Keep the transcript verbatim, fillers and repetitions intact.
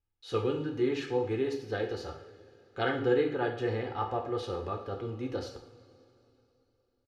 सबंद देश हो गिरेस्त जायत आसा, कारण दरेक राज्य हें आपापलो सहभाग तातूंत दीत आसता.